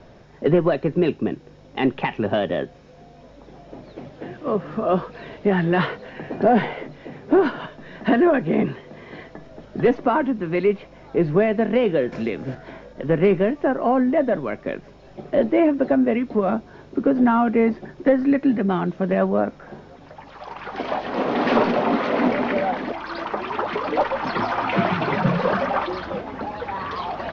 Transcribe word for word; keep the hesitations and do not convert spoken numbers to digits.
They work as milkmen and cattle herders. Oh, oh, Ya Allah. Oh, oh, hello again. This part of the village is where the Regars live. The Regars are all leather workers. Uh, they have become very poor because nowadays there's little demand for their work.